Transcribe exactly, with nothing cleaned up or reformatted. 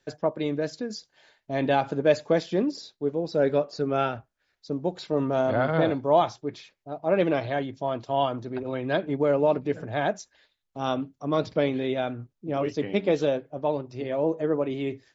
as property investors. And uh, for the best questions, we've also got some uh, some books from um, yeah. Ben and Bryce, which uh, I don't even know how you find time to be doing that. You wear a lot of different hats. Um, amongst being the, um, you know, obviously Pick as a, a volunteer, all, everybody here